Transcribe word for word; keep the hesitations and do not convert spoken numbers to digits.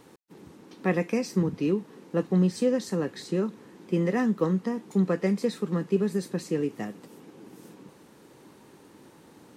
Per aquest motiu, la Comissió de Selecció tindrà en compte competències formatives d'especialitat.